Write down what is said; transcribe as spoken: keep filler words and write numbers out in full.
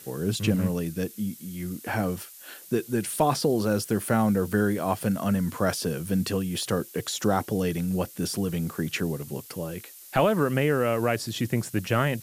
for is generally mm-hmm. that y- you have that, that fossils as they're found are very often unimpressive until you start extrapolating what this living creature would have looked like. However, Mayer uh, writes that she thinks the giant